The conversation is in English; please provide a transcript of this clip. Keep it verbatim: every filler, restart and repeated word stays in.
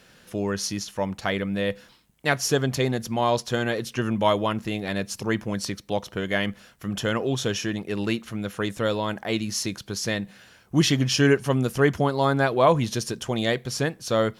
Four assists from Tatum there. At seventeen, it's Miles Turner. It's driven by one thing, and it's three point six blocks per game from Turner. Also shooting elite from the free throw line, eighty-six percent. Wish he could shoot it from the three-point line that well. He's just at twenty-eight percent. So